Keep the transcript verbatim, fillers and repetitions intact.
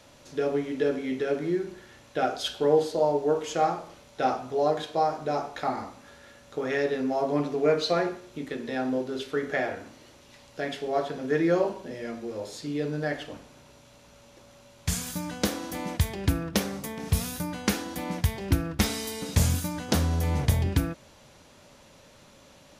w w w dot scroll saw workshop dot blogspot dot com. Go ahead and log on to the website. You can download this free pattern. Thanks for watching the video, and we'll see you in the next one.